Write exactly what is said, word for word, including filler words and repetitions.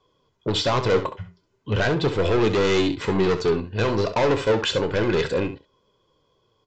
ontstaat er ook ruimte voor Holiday, voor Middleton, hè, omdat alle focus dan op hem ligt. En